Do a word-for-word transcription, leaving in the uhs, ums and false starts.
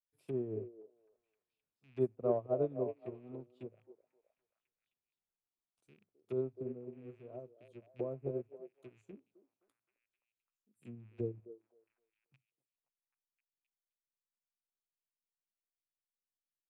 que de trabajar en lo que uno quiera. ¿Sí? Entonces uno dice, ah, pues yo voy a hacer esto, pues sí. De,